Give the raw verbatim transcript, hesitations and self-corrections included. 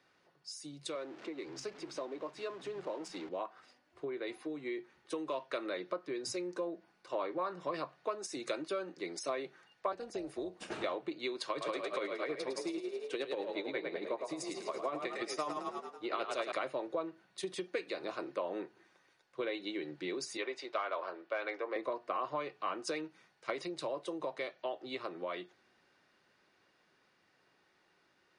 視像嘅形式接受美國之音專訪時話，佩里呼籲中國近嚟不斷升高台灣海峽軍事緊張形勢，拜登政府有必要採取具體嘅措施，進一步表明美國支持台灣嘅決心，以壓制解放軍咄咄逼人嘅行動。佩里議員表示，呢次大流行病令到美國打開眼睛，睇清楚中國嘅惡意行為。